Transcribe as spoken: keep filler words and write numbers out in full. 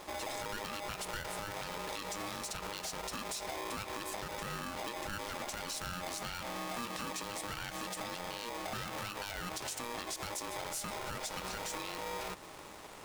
Expensive, also hurts the country.